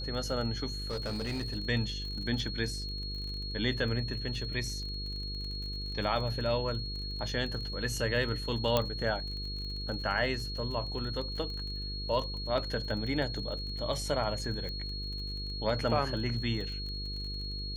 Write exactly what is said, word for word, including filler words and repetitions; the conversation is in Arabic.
مثلا نشوف تمرينة البنش البنش بريس. ليه تمرينة البنش بريس تلعبها في الاول؟ عشان انت بتبقى لسه جايب الفول باور بتاعك، فانت عايز تطلع كل طاقتك، واكتر تمرينه هتبقى تأثر على صدرك لغايه لما تخليه كبير.